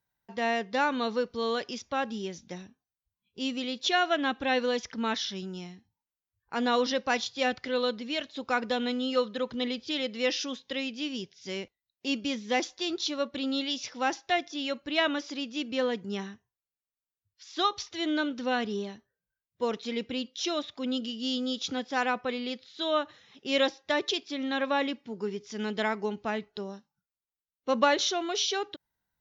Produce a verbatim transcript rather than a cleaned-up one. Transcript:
Молодая дама выплыла из подъезда и величаво направилась к машине. Она уже почти открыла дверцу, когда на нее вдруг налетели две шустрые девицы и беззастенчиво принялись хвастать ее прямо среди бела дня. В собственном дворе портили прическу, негигиенично царапали лицо и расточительно рвали пуговицы на дорогом пальто. По большому счету,